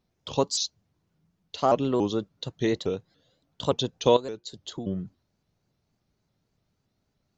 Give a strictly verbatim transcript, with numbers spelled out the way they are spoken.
Trotz tadelloser Tapete trottet Torge zu Tuam.